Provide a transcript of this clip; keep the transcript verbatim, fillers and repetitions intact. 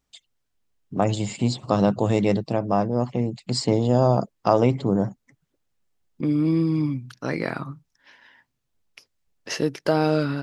Mais difícil por causa da correria do trabalho, eu acredito que seja a leitura. Hum, legal. Você tá